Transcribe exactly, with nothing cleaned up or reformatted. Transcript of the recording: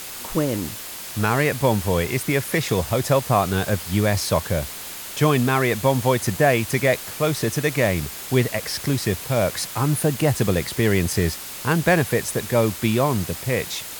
Quinn. Marriott Bonvoy is the official hotel partner of U S Soccer. Join Marriott Bonvoy today to get closer to the game with exclusive perks, unforgettable experiences, and benefits that go beyond the pitch.